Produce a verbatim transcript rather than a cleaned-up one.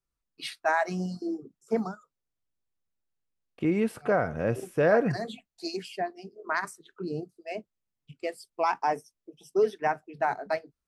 estarem remando. Que isso, cara? É sério? Uma grande queixa, né, em massa de clientes, né, de que as, as, os dispositivos gráficos da, da